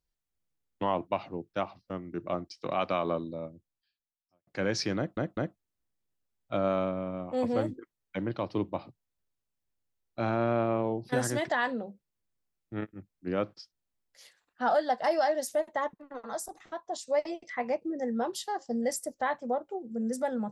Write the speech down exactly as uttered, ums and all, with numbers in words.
على البحر وبتاع، حرفيا بيبقى انت تبقى قاعده على الكراسي هناك هناك هناك. آه حرفيا مهم. بيعملك على طول البحر. آه وفي انا حاجات سمعت كده. عنه. م- م. بجد. هقول لك، ايوه ايوه سمعت عنه. انا اصلا حاطه شويه حاجات من الممشى في الليست بتاعتي برضو بالنسبه